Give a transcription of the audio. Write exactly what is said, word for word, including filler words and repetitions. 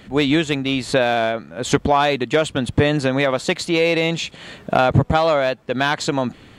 We're using these uh, supplied adjustments pins, and we have a sixty-eight inch uh, propeller at the maximum.